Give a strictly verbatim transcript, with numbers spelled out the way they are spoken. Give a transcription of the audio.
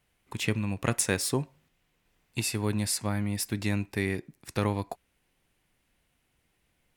к учебному процессу. И сегодня с вами студенты второго курса